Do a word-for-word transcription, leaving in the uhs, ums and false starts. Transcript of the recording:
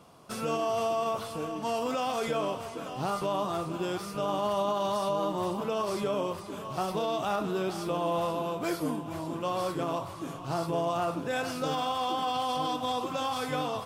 مولایا ابا عبدالله مولایا ابا عبدالله بگو مولایا ابا عبدالله مولایا